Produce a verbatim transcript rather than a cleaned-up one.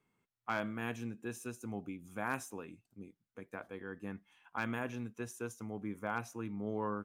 I imagine that this system will be vastly, let me make that bigger again. I imagine that this system will be vastly more